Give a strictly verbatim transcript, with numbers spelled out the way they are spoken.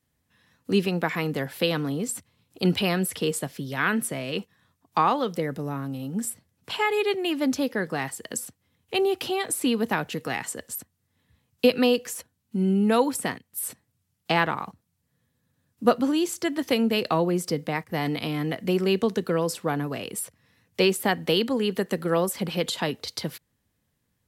leaving behind their families, in Pam's case, a fiancé, all of their belongings. Patty didn't even take her glasses, and you can't see without your glasses. It makes no sense at all. But police did the thing they always did back then, and they labeled the girls runaways. They said they believed that the girls had hitchhiked to